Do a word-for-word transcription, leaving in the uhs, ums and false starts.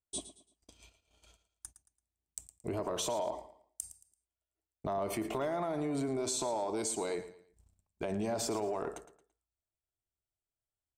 We have our saw. Now, if you plan on using this saw this way, then yes, it'll work.